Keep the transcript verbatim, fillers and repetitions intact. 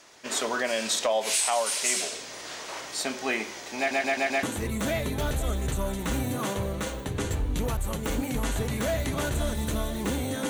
And so we're going to install the power cable. Simply connect, connect, connect, connect.